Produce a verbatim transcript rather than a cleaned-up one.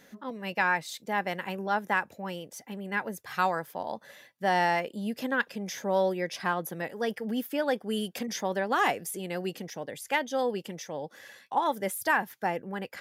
Oh my gosh, Devin, I love that point. I mean, that was powerful. The you cannot control your child's emo- like we feel like we control their lives. You know, we control their schedule, we control all of this stuff. But when it